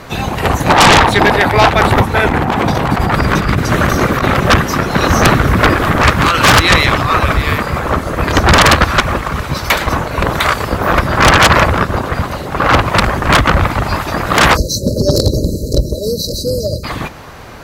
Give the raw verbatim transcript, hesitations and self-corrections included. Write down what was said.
Jak się będzie chlapać, to wtedy. Ale wieje, ale wieje.